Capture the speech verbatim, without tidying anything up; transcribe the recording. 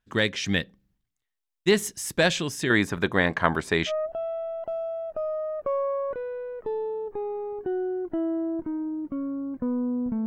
Greg Schmidt. This special series of The Grand Conversation